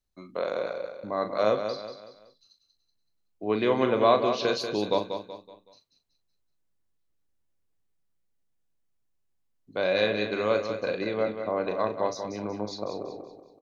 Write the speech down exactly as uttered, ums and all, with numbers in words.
ب- مع الابس. واليوم اللي بعده شيست وضهر. بقالي دلوقتي تقريبا حوالي أربع سنين ونص أو